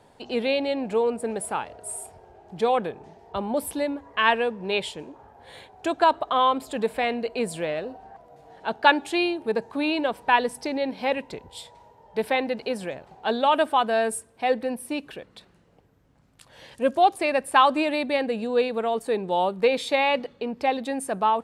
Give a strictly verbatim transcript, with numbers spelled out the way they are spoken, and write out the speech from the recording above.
Iranian drones and missiles. Jordan, a Muslim Arab nation, took up arms to defend Israel. A country with a queen of Palestinian heritage defended Israel. A lot of others helped in secret. Reports say that Saudi Arabia and the U A E were also involved. They shared intelligence about